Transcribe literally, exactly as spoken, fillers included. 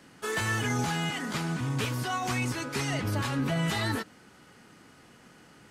It's always a good time then.